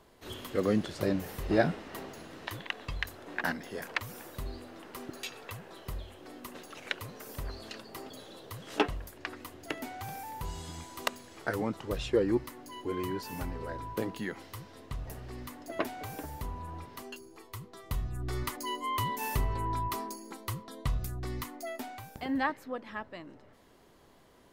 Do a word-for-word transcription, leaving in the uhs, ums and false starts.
You're going to sign here and here. I want to assure you, we'll use money well. Thank you. And that's what happened.